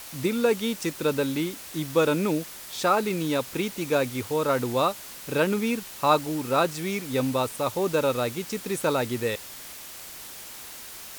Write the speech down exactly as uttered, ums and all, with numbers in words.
ದಿಲ್ಲಗಿ ಚಿತ್ರದಲ್ಲಿ ಇಬ್ಬರನ್ನೂ ಶಾಲಿನಿಯ ಪ್ರೀತಿಗಾಗಿ ಹೋರಾಡುವ ರಣ್ವೀರ್ ಹಾಗೂ ರಾಜ್ವೀರ್ ಎಂಬ ಸಹೋದರರಾಗಿ ಚಿತ್ರಿಸಲಾಗಿದೆ.